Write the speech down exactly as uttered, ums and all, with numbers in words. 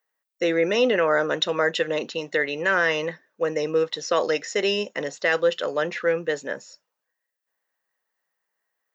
They remained in Orem until March of nineteen thirty-nine, when they moved to Salt Lake City and established a lunchroom business.